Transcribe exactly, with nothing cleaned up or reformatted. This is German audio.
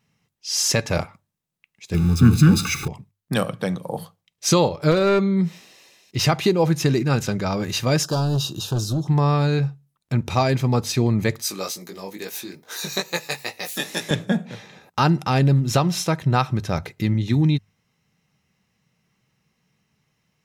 Setter. Ich denke mal, so wird es mhm. ausgesprochen. Ja, ich denke auch. So, ähm, ich habe hier eine offizielle Inhaltsangabe. Ich weiß gar nicht, ich versuche mal ein paar Informationen wegzulassen, genau wie der Film. An einem Samstagnachmittag im Juni